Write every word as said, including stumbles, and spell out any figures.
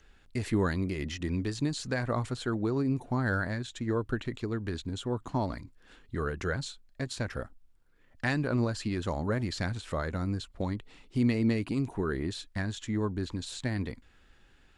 If you are engaged in business, that officer will inquire as to your particular business or calling, your address, et cetera. And unless he is already satisfied on this point, he may make inquiries as to your business standing.